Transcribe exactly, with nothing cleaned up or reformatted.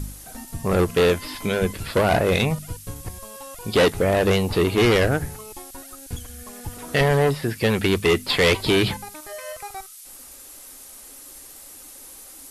A little bit of smooth flying. Get right into here. And this is gonna be a bit tricky.